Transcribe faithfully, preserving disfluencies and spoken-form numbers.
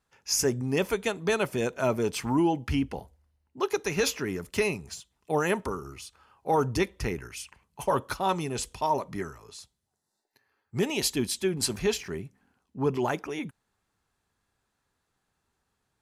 significant benefit of its ruled people. Look at the history of kings or emperors or dictators or communist politburos. Many astute students of history would likely agree